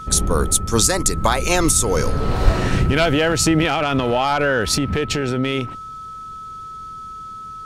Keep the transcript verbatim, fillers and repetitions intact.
Experts, presented by AmSoil. You know, if you ever see me out on the water or see pictures of me,